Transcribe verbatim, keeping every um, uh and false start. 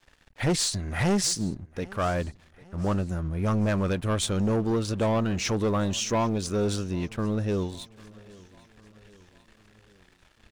"Hasten, hasten!" they cried, and one of them, a young man with a torso noble as the dawn and shoulder lines strong as those of the eternal hills,